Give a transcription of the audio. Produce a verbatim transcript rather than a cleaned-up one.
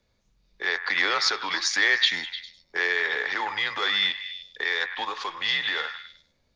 é, criança e adolescente, é, reunindo aí é, toda a família.